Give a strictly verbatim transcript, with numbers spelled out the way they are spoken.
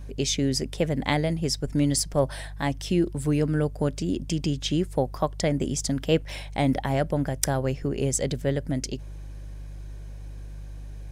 issues. Kevin Allen, he's with Municipal uh, Q Vuyomlokoti, D D G for Cocta in the Eastern Cape, and Ayabonga Cawe, who is a development